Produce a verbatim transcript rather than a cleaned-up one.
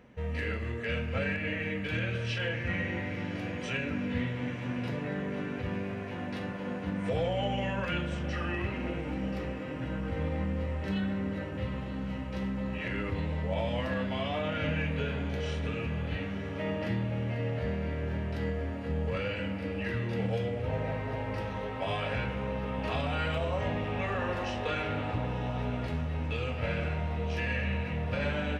You can make this change in me, for it's true. You are my destiny. When you hold my hand, I understand the magic that